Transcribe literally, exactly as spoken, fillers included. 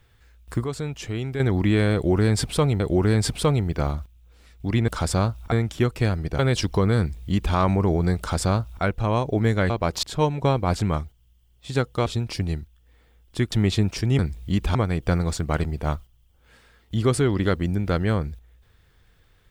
그것은 죄인된 우리의 오랜 습성입니다. 오랜 습성입니다. 우리는 가사는 기억해야 합니다. 시간의 주권은 이 다음으로 오는 가사 알파와 오메가의 마치 처음과 마지막, 시작과 신 주님, 즉 주님이신 주님은 이 다음 안에 있다는 것을 말입니다. 이것을 우리가 믿는다면